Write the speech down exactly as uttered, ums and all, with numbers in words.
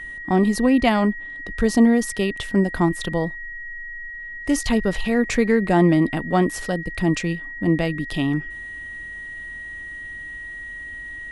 On his way down, the prisoner escaped from the constable. This type of hair-trigger gunman at once fled the country when Begbie came.